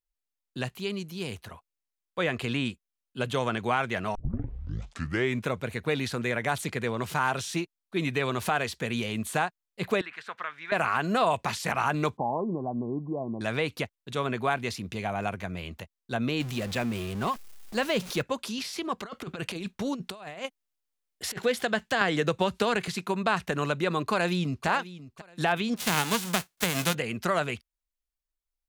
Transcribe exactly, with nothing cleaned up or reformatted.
La tieni dietro. Poi anche lì, la giovane guardia no. Dentro, perché quelli sono dei ragazzi che devono farsi, quindi devono fare esperienza, e quelli che sopravviveranno passeranno poi nella media e nella vecchia. La giovane guardia si impiegava largamente, la media già meno, la vecchia pochissimo, proprio perché il punto è: se questa battaglia dopo otto ore che si combatte non l'abbiamo ancora vinta, la vinciamo sbattendo dentro la vecchia.